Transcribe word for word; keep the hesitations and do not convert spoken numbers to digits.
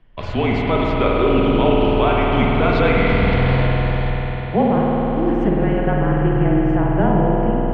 Ações para o cidadão do Alto Vale do Itajaí. Olá, em Assembleia da M A V realizada ontem,